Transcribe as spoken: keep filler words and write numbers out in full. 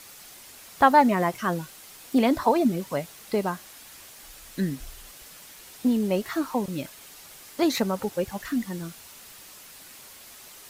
到外面来看了，你连头也没回，对吧？嗯。你没看后面，为什么不回头看看呢？